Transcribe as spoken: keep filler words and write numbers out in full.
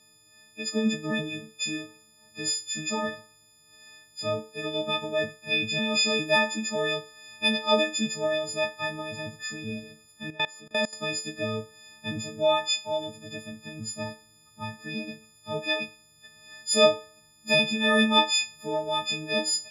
It's going to bring you to this tutorial. So it'll look like a web page, and I'll show you that tutorial and other tutorials that I might have created. And that's the best place to go and to watch all of the different things that I've created. Okay? So, thank you very much for watching this.